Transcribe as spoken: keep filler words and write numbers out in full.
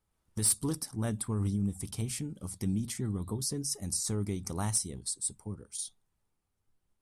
The split led to a reunification of Dmitry Rogozin's and Sergei Galassiyev's supporters.